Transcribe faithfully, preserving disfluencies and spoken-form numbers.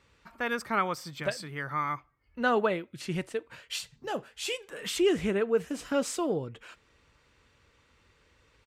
that is kind of what's suggested that, here, huh? No, wait, she hits it. She, no, she she hit it with his, her sword.